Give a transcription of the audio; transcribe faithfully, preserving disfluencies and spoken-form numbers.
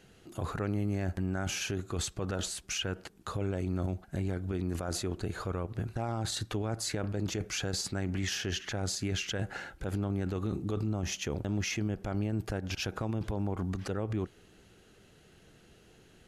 ochronienie naszych gospodarstw przed kolejną jakby inwazją tej choroby. Ta sytuacja będzie przez najbliższy czas jeszcze pewną niedogodnością. Musimy pamiętać, że rzekomy pomór drobiu